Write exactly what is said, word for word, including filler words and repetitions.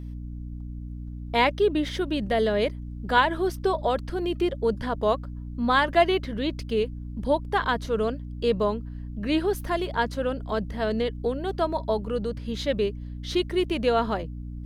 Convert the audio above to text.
একই বিশ্ববিদ্যালয়ের গার্হস্থ্য অর্থনীতির অধ্যাপক মার্গারেট রিডকে ভোক্তা আচরণ এবং গৃহস্থালি আচরণ অধ্যয়নের অন্যতম অগ্রদূত হিসেবে স্বীকৃতি দেওয়া হয়।